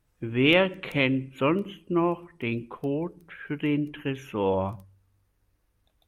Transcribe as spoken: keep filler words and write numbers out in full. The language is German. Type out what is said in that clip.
Wer kennt sonst noch den Code für den Tresor?